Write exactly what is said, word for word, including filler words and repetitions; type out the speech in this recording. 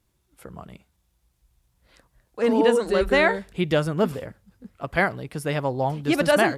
for money. And Gold he doesn't digger. live there? He doesn't live there, apparently, because they have a long distance yeah, but doesn't,